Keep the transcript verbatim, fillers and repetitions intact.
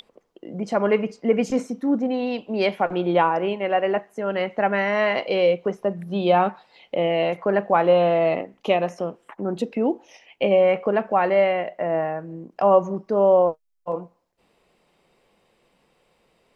diciamo, le, vic- le vicissitudini mie familiari nella relazione tra me e questa zia, eh, con la quale, che adesso non c'è più, e con la quale ehm, ho avuto